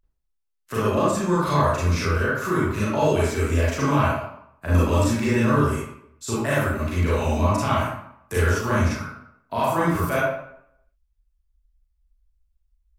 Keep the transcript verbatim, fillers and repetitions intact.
For the ones who work hard to ensure their crew can always go the extra mile, and the ones who get in early so everyone can go home on time, there's Grainger, offering perfect...